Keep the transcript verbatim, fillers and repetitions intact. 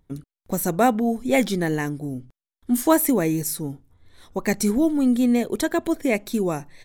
kwa sababu ya jina langu. Mfuasi wa Yesu. Wakati huo mwingine utakapodhihakiwa